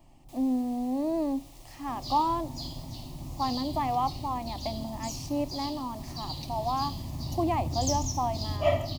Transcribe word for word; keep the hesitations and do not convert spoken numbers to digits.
อืมค่ะก็พลอยมั่นใจว่าพลอยเนี่ยเป็นมืออาชีพแน่นอนค่ะเพราะว่าผู้ใหญ่ก็เลือกพลอยมา